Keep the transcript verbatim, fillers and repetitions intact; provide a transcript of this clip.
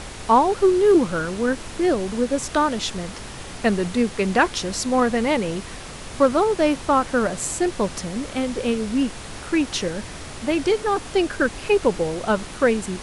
All who knew her were filled with astonishment, and the Duke and Duchess more than any, for though they thought her a simpleton and a weak creature, they did not think her capable of crazy